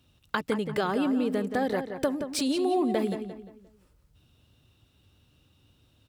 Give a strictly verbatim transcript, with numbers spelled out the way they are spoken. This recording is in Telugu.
అతని గాయం మీదంతా రక్తం చీమూ ఉండాయి.